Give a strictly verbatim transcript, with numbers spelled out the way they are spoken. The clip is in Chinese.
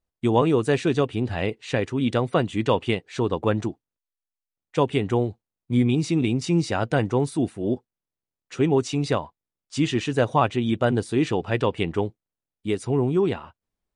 有网友在社交平台晒出一张饭局照片，受到关注。照片中，女明星林青霞淡妆素服，垂眸轻笑，即使是在画质一般的随手拍照片中，也从容优雅。